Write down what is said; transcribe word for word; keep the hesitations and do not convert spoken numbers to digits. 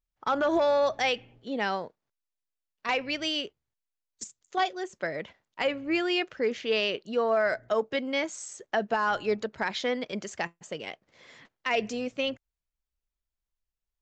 on the whole, like, you know, I really, Flightless Bird, I really appreciate your openness about your depression and discussing it. I do think